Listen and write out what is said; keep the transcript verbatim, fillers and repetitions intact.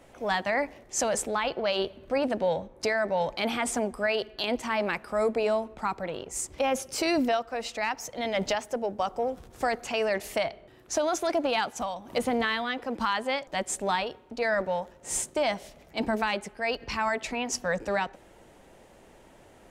leather, so it's lightweight, breathable, durable, and has some great antimicrobial properties. It has two Velcro straps and an adjustable buckle for a tailored fit. So let's look at the outsole. It's a nylon composite that's light, durable, stiff, and provides great power transfer throughout the